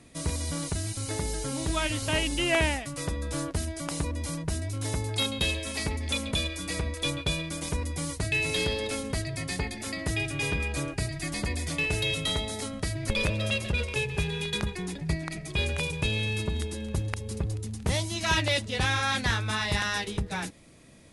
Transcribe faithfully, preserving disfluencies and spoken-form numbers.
Mungu anisaidie. Nenjigane tirana mayari kan